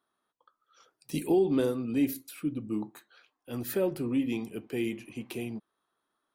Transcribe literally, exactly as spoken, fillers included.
The old man leafed through the book, and fell to reading a page he came